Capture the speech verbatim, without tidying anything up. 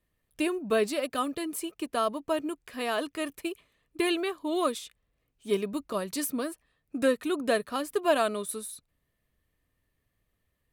تم بجہ اکاونٹنسی کتابہٕ پرنک خیال کرتھٕے ڈٔلۍ مےٚ ہوش ییٚلہ بہٕ کالجس منٛز دٲخلک درخاست بران اوسس۔